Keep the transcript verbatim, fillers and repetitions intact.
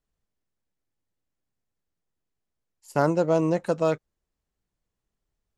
Sen de ben ne kadar